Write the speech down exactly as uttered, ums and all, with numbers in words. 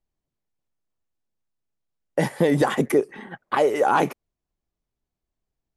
Yeah, I could, I, I